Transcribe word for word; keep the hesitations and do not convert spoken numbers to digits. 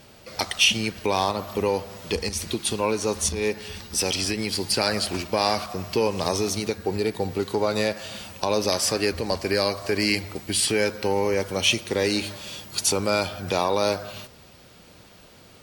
Akční plán pro deinstitucionalizaci zařízení v sociálních službách. Tento název zní tak poměrně komplikovaně, ale v zásadě je to materiál, který popisuje to, jak v našich krajích chceme dále